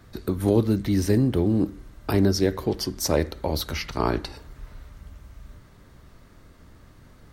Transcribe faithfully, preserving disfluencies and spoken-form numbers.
wurde die Sendung eine sehr kurze Zeit ausgestrahlt.